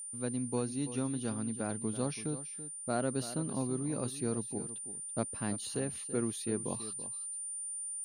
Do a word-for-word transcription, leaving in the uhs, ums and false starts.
اولین بازی جام جهانی برگزار شد و عربستان آبروی آسیا رو برد و پنج صفر به روسیه باخت.